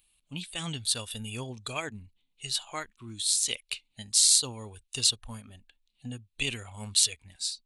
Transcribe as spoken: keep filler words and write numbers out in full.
When he found himself in the old garden, his heart grew sick and sore with disappointment and a bitter homesickness.